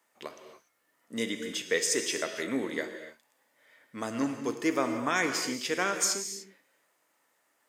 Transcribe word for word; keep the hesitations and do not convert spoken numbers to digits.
Né di principesse c'era penuria, ma non poteva mai sincerarsi